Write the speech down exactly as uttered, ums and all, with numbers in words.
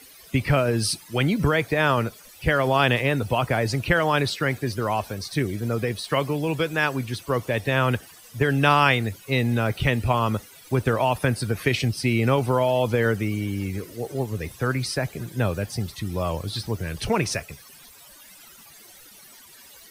because when you break down Carolina and the Buckeyes, and Carolina's strength is their offense too, even though they've struggled a little bit in that. We just broke that down. They're nine in uh, Ken Pom with their offensive efficiency, and overall they're the, what, what were they, thirty-second? No, that seems too low. I was just looking at it. twenty-second.